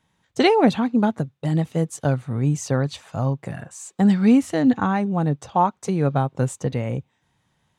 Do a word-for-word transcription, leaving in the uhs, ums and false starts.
Today, we're talking about the benefits of research focus. And the reason I want to talk to you about this today